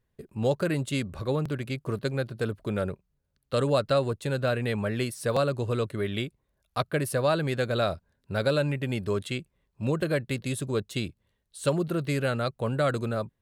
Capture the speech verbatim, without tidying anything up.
మోకరించి భగవంతుడికి కృతజ్ఞత తెలుపుకున్నాను. తరువాత వచ్చిన దారినే మళ్ళీ శవాల గుహలోకి వెళ్ళి, అక్కడి శవాలమీద గల నగలన్నిటినీ దోచి, మూటగట్టి తీసుకువచ్చి, సముద్రతీరాన కొండ అడుగున